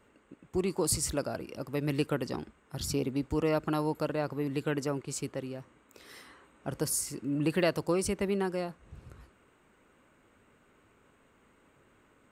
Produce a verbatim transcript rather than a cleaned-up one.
पूरी कोशिश लगा रही है कि भाई मैं लिकट जाऊँ, और शेर भी पूरे अपना वो कर रहा है कि भाई लिकट जाऊँ किसी तरिया। और तो लिकड़ा तो कोई से तभी ना गया।